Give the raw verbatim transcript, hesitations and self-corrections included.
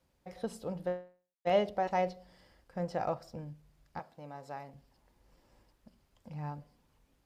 Christ und Welt bei Zeit könnte auch so ein Abnehmer sein. Ja.